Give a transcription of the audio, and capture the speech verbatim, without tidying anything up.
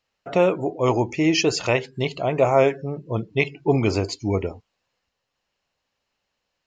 wo europäisches Recht nicht eingehalten und nicht umgesetzt wurde.